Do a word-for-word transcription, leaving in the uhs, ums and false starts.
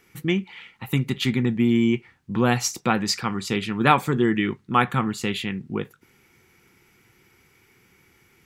with me. I think that you're going to be blessed by this conversation. Without further ado, my conversation with